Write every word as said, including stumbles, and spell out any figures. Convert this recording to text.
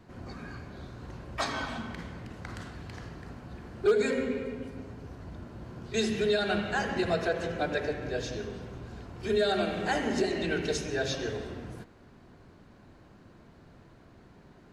Bugün biz dünyanın en demokratik memleketinde yaşıyoruz. Dünyanın en zengin ülkesinde yaşıyoruz.